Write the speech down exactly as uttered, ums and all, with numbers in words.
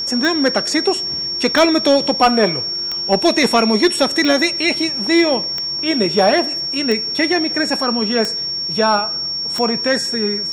συνδέουμε μεταξύ τους και κάνουμε το, το πανέλο. Οπότε η εφαρμογή τους αυτή δηλαδή έχει δύο, είναι, για, είναι και για μικρές εφαρμογές, για φορητές